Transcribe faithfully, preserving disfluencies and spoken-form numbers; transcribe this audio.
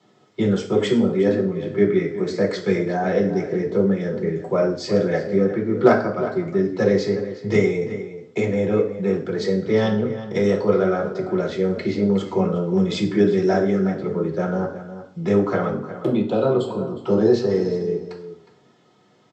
Y en los próximos días el municipio de Piedecuesta expedirá el decreto mediante el cual se reactiva el pico y placa a partir del trece de enero del presente año, de acuerdo a la articulación que hicimos con los municipios del área metropolitana de Bucaramanga. Invitar a los conductores eh,